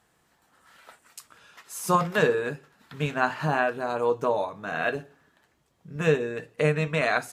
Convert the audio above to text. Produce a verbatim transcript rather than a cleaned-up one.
Så nu, mina herrar och damer, nu är ni med